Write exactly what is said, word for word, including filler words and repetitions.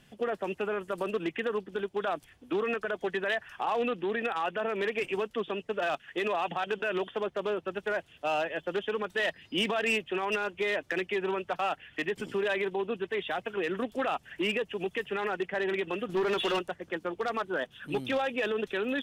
ಕೂಡ ಸಂಸದರ ಹತ್ರ ಬಂದು ಲಿಖಿತ ರೂಪದಲ್ಲಿ ಕೂಡ ದೂರನ್ನು ಕೂಡ ಕೊಟ್ಟಿದ್ದಾರೆ. ಆ ಒಂದು ದೂರಿನ ಆಧಾರದ ಮೇರೆಗೆ ಇವತ್ತು ಸಂಸದ ಏನು ಆ ಭಾಗದ ಲೋಕಸಭಾ ಸಭಾ ಸದಸ್ಯರ ಸದಸ್ಯರು ಮತ್ತೆ ಈ ಬಾರಿ ಚುನಾವಣಾಕ್ಕೆ ಕಣಕ್ಕೆ ಇರುವಂತಹ ತೇಜಸ್ವಿ ಸೂರ್ಯ ಆಗಿರ್ಬೋದು ಜೊತೆಗೆ ಶಾಸಕರು ಎಲ್ಲರೂ ಕೂಡ ಈಗ ಮುಖ್ಯ ಚುನಾವಣಾ ಅಧಿಕಾರಿಗಳಿಗೆ ಬಂದು ದೂರನ್ನು ಕೊಡುವಂತಹ ಕೆಲಸ ಕೂಡ ಮಾಡ್ತಿದ್ದಾರೆ. ಮುಖ್ಯವಾಗಿ ಅಲ್ಲೊಂದು ಕೆಲವೊಂದು